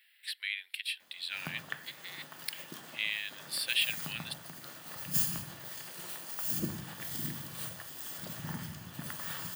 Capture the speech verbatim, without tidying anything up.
Made in kitchen design. And in session one.